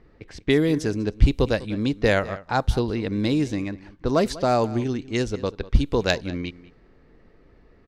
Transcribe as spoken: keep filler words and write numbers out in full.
experiences, and the people that you meet there are absolutely amazing. And the lifestyle really is about the people that you meet.